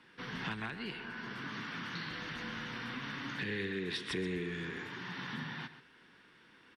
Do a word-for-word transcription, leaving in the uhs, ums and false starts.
a nadie. Este,